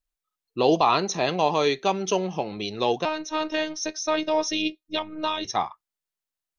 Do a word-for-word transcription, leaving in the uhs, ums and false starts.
老闆請我去金鐘紅棉路間餐廳食西多士飲奶茶